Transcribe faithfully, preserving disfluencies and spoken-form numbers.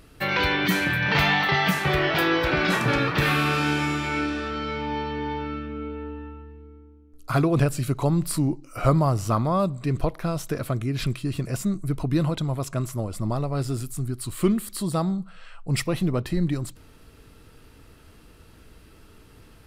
Hallo und herzlich willkommen zu Hömmer Sammer, dem Podcast der Evangelischen Kirche in Essen. Wir probieren heute mal was ganz Neues. Normalerweise sitzen wir zu fünf zusammen und sprechen über Themen, die uns